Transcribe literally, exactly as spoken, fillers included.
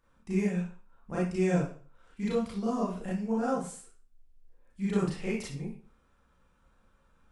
Dear, my dear, you don't love anyone else. You don't hate me.